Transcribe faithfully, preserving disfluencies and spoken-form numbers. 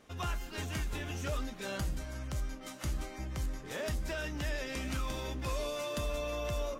Послышишь, девчонка, это не любовь.